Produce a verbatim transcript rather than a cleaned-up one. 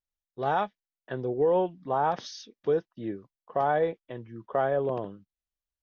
Laugh, and the world laughs with you; cry, and you cry alone.